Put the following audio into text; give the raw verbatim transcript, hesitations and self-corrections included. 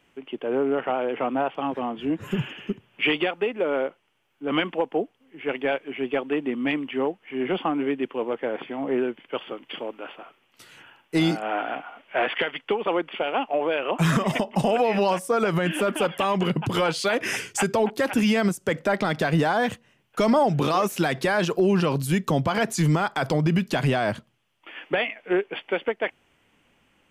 qui était là, là j'en ai assez entendu. J'ai gardé le, le même propos, j'ai, rega- j'ai gardé les mêmes jokes, j'ai juste enlevé des provocations et il n'y a plus personne qui sort de la salle. Et... Euh, est-ce qu'à Victo, ça va être différent? On verra. On va voir ça le vingt-sept septembre prochain. C'est ton quatrième spectacle en carrière. Comment on brasse la cage aujourd'hui comparativement à ton début de carrière? Bien, euh, ce spectacle